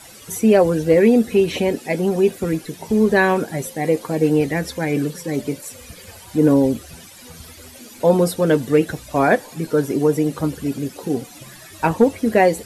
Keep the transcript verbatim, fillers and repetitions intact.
See, I was very impatient. I didn't wait for it to cool down. I started cutting it. That's why it looks like it's, you know, almost want to break apart because it wasn't completely cool. I hope you guys